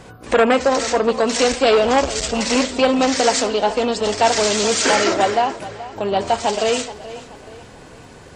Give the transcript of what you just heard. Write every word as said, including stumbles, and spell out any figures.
Prometo, por mi conciencia y honor, cumplir fielmente las obligaciones del cargo de Ministra de Igualdad, con lealtad al Rey,